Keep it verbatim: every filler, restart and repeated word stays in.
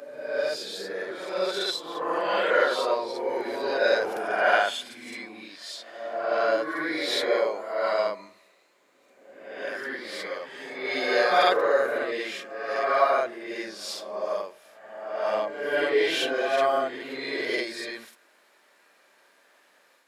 That's just it. Let's just remind ourselves of what we lived for the past few weeks. Uh, three weeks ago, um, yeah, three weeks ago, we uh, talked about our foundation, that God is love. Um, the foundation that John communicates in